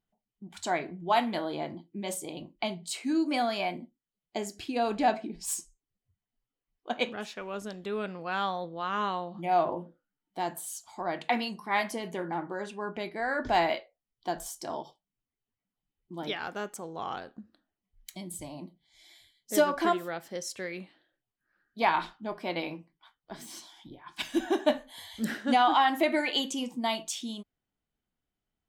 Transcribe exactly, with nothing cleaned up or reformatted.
sorry, one million missing and two million as P O Ws. Like, Russia wasn't doing well. Wow. No, that's horrendous. I mean, granted, their numbers were bigger, but that's still like, yeah, that's a lot. Insane. They so have a pretty conf- rough history. Yeah, no kidding. Yeah. Now, on February eighteenth, nineteen